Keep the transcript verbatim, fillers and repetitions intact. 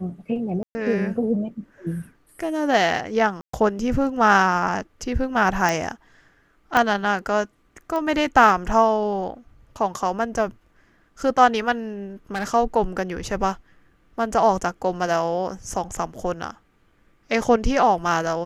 ประเทศไหนไม่จริงก็คือไม่จริงก็นั่นแหละอย่างคนที่เพิ่งมาที่เพิ่งมาไทยอ่ะอันนั้นอ่ะก็ก็ไม่ได้ตามเท่าของเขามันจะคือตอนนี้มันมันเข้ากรมกันอยู่ใช่ปะมันจะออกจากกรมมาแล้วสองสามคนอ่ะไอคนที่ออกมาแล้ว